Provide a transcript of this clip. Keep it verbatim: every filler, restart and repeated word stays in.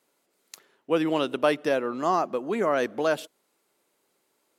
Whether you want to debate that or not, but we are a blessed